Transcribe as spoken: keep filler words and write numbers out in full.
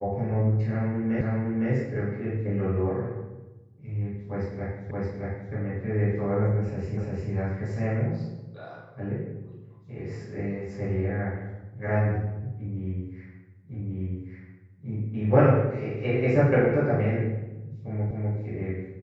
poco, no duché en un mes, en un mes creo que el dolor, eh, pues, práct- pues prácticamente de todas las necesi- necesidades que hacemos, Claro, ¿vale? justo. Es, eh, sería grande. Y, y, y, y bueno, e- e- esa pregunta también como, como que